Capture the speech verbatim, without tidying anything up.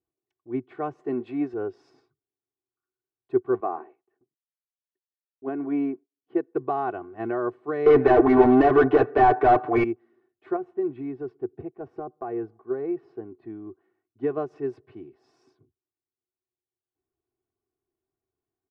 We trust in Jesus to provide. When we hit the bottom and are afraid that we will never get back up, we trust in Jesus to pick us up by His grace and to give us His peace.